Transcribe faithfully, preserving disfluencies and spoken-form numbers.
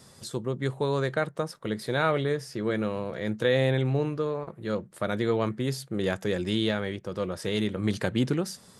su propio juego de cartas coleccionables y bueno, entré en el mundo, yo fanático de One Piece, me- ya estoy al día, me he visto todas las series, los mil capítulos